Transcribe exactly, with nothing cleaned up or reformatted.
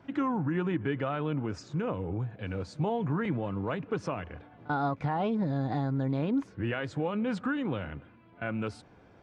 Pick a really big island with snow and a small green one right beside it. Uh, okay, uh, and their names? The ice one is Greenland, and the